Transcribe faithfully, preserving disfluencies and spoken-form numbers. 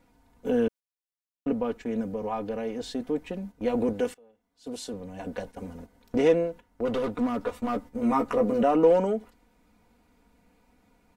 ልባቸው የነበሩ ሀገራዊ እሴቶችን ያጎደፈ ስብስብ ነው ያጋጠመን ይሄን ወደ ህግ ማቀፍ ማቅረብ እንዳለ ሆኖ